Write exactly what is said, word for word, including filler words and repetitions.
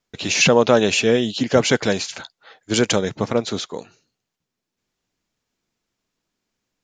jakieś szamotanie się i kilka przekleństw, wyrzeczonych po francusku.